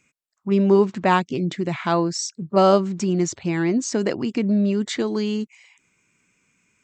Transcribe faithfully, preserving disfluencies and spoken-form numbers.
We moved back into the house above Dina's parents so that we could mutually